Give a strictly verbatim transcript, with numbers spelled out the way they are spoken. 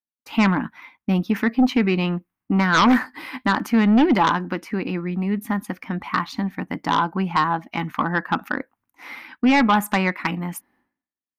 Tamara, thank you for contributing now, not to a new dog, but to a renewed sense of compassion for the dog we have and for her comfort. We are blessed by your kindness.